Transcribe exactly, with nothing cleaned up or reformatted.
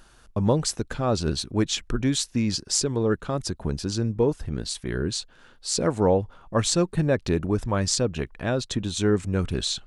Amongst the causes which produce these similar consequences in both hemispheres, several are so connected with my subject as to deserve notice.